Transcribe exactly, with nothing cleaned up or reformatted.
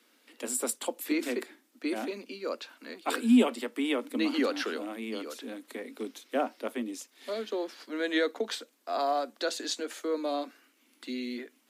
Das ist das Top-Fintech. B F N I J. Ne? Ach, I J, ich habe B J gemacht. Nee, I J, Entschuldigung. Ja, I J. I J. Okay, gut. Ja, da finde ich es. Also, wenn du ja guckst, äh, das ist eine Firma, die